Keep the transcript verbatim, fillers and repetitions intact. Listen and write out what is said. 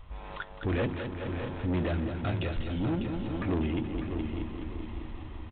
Paulette, Mesdames Agassi, Chloé.